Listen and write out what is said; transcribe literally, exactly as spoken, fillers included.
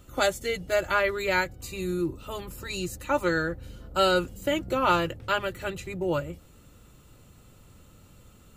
requested that I react to Home Free's cover of Thank God I'm a Country Boy.